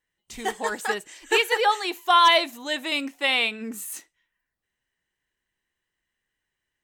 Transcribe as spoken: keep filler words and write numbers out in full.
two horses. These are the only five living things.